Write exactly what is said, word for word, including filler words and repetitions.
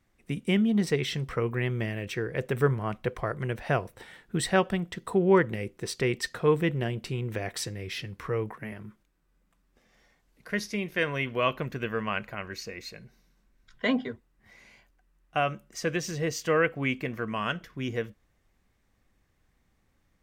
the Immunization Program Manager at the Vermont Department of Health, who's helping to coordinate the state's COVID nineteen vaccination program. Christine Finley, welcome to the Vermont Conversation. Thank you. Um, so this is a historic week in Vermont. We have